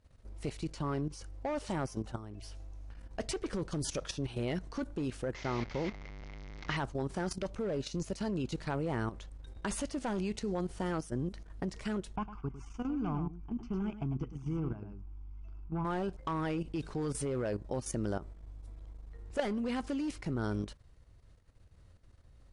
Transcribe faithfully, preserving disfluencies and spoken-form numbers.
fifty times or a thousand times. A typical construction here could be, for example, I have one thousand operations that I need to carry out. I set a value to one thousand and count backwards so long until I end at zero, while I equals zero or similar. Then we have the leave command.